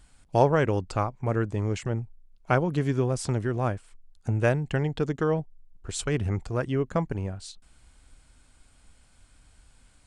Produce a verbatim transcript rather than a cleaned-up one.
"All right, old top," muttered the Englishman, "I will give you the lesson of your life," and then, turning to the girl, persuade him to let you accompany us.